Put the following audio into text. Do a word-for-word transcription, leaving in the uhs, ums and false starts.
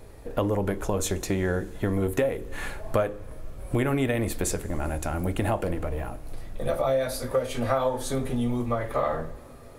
a little bit closer to your, your move date. But we don't need any specific amount of time. We can help anybody out. And if I ask the question, how soon can you move my car?